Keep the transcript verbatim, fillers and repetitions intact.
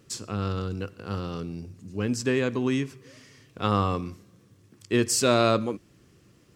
on, on Wednesday, I believe. Um, it's uh,